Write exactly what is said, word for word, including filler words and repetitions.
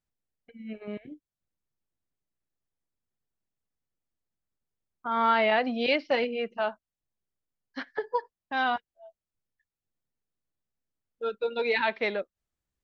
हम्म। हाँ यार, ये सही था। हाँ, तो तुम लोग यहाँ खेलो।